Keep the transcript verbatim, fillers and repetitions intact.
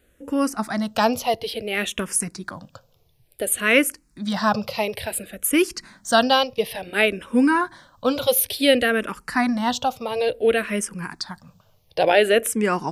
Fokus auf eine ganzheitliche Nährstoffsättigung. Das heißt, wir haben keinen krassen Verzicht, sondern wir vermeiden Hunger und riskieren damit auch keinen Nährstoffmangel oder Heißhungerattacken. Dabei setzen wir auch auf